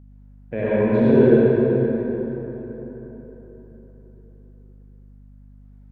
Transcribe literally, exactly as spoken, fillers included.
对，我们是